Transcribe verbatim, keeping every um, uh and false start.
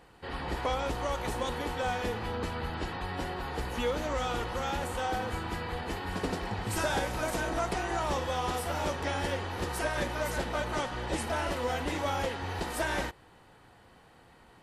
First rock is what we play. Funeral dresses. Safe sex and rock and roll was okay. Safe sex and punk rock is better anyway. Safe